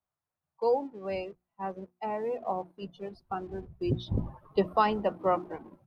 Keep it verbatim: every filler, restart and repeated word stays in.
Goldwing has an array of features bundles which define the program.